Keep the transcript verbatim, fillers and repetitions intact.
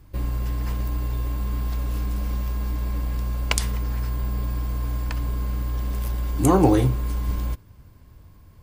Normally,